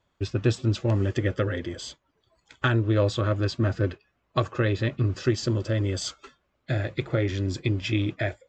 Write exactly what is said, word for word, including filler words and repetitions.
Use the distance formula to get the radius. And we also have this method of creating three simultaneous uh, equations in G, F,